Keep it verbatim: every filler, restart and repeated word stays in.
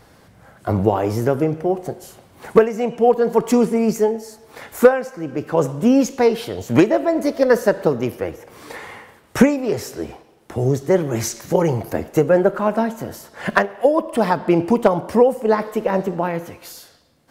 And why is it of importance? Well, it's important for two reasons. Firstly, because these patients with a ventricular septal defect previously posed a risk for infective endocarditis and ought to have been put on prophylactic antibiotics.